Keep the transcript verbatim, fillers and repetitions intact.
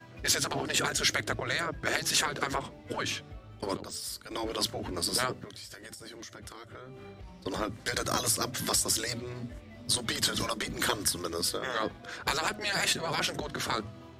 Ist jetzt aber auch nicht allzu spektakulär, behält sich halt einfach ruhig. Aber das ist genau wie das Buch. Und das ist ja. halt wirklich, da geht es nicht um Spektakel, sondern halt bildet alles ab, was das Leben so bietet oder bieten kann zumindest. Ja. Ja. Also hat mir echt überraschend gut gefallen.